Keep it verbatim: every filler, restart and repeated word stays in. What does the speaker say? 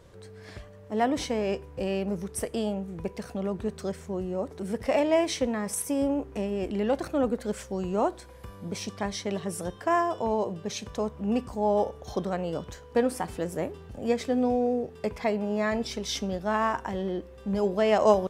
הללו שמבוצעים בטכנולוגיות רפואיות, וכאלה שנעשים ללא טכנולוגיות רפואיות, בשיטה של הזרקה או בשיטות מיקרו-חודרניות. בנוסף לזה, יש לנו את העניין של שמירה על נעורי העור.